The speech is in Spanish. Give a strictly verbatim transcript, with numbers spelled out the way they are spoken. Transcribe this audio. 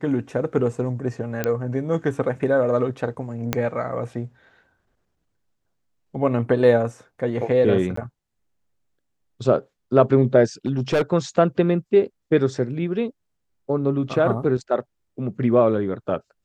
que luchar, pero ser un prisionero. Entiendo que se refiere a verdad a luchar como en guerra o así. O bueno, en peleas Ok. callejeras, será. O sea, la pregunta es, ¿luchar constantemente pero ser libre o no luchar Ajá. pero estar como privado de la libertad?